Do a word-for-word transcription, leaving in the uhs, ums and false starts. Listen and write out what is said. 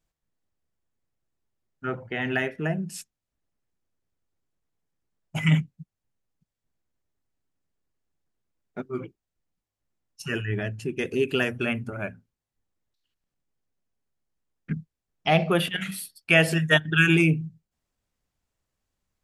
Okay, and life lines? चलेगा, ठीक है, एक लाइफ लाइन तो है। एंड क्वेश्चंस कैसे जनरली?